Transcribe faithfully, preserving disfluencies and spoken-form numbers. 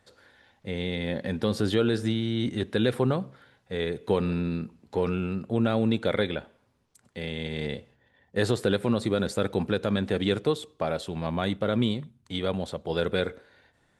Eh, entonces yo les di el teléfono eh, con, con una única regla. Eh, Esos teléfonos iban a estar completamente abiertos para su mamá y para mí. Íbamos a poder ver